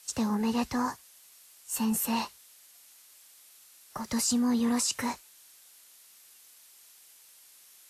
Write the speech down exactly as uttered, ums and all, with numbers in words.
しておめでとう、先生。今年もよろしく。